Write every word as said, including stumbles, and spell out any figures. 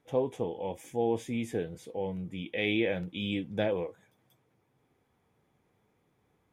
total of four seasons on the A and E Network.